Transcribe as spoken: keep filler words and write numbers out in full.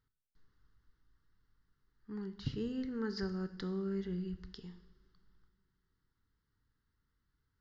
мультфильм о золотой рыбке